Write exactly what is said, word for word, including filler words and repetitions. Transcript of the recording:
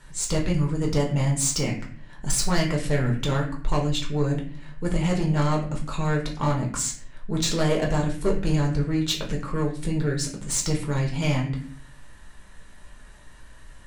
Stepping over the dead man's stick, a swank affair of dark, polished wood, with a heavy knob of carved onyx, which lay about a foot beyond the reach of the curled fingers of the stiff right hand,